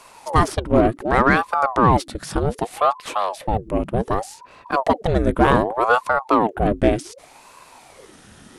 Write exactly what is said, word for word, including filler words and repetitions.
Acid work, my wife and the boys took some of the fruit trees we had brought with us and put them in the ground where they thought they would grow best.